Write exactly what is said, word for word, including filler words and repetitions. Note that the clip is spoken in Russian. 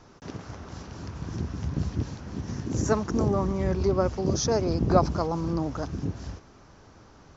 замкнула у нее левое полушарие и гавкала много